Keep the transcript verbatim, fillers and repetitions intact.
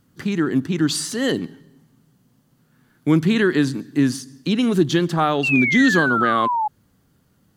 Peter and Peter's sin. When Peter is, is eating with the Gentiles, when the Jews aren't around,